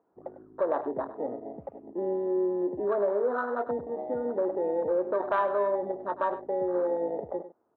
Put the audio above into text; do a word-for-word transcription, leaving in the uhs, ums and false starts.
con la aplicación. Y, y bueno, he llegado a la conclusión de que he tocado mucha parte de